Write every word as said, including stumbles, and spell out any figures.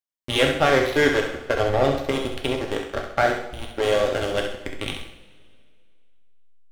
The Empire Service has been a long-standing candidate for high-speed rail and electrification.